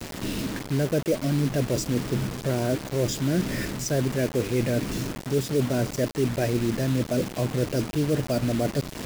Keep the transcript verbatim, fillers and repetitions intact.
लगतै अनिता बस्नेतको क्रसमा सावित्राको हेडर, दोस्रो बार च्याप्दै बाहिरिँदा नेपाल अग्रता किपर पार्नबाट